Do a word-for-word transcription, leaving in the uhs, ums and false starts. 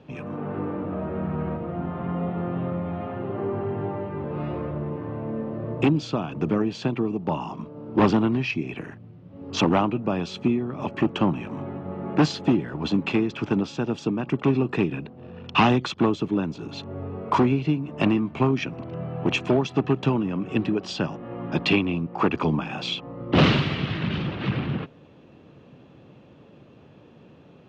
Inside the very center of the bomb was an initiator, surrounded by a sphere of plutonium. This sphere was encased within a set of symmetrically located, high-explosive lenses, creating an implosion which forced the plutonium into itself, attaining critical mass.